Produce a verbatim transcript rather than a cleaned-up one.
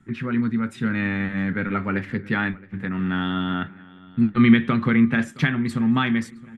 principale motivazione per la quale effettivamente non, non mi metto ancora in testa, cioè non mi sono mai messo